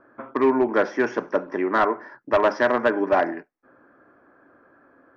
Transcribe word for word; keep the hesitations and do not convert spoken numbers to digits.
prolongació septentrional de la Serra de Godall.